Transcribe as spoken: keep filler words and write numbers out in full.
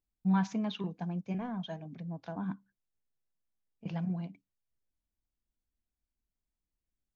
no hacen absolutamente nada, o sea, el hombre no trabaja, es la mujer.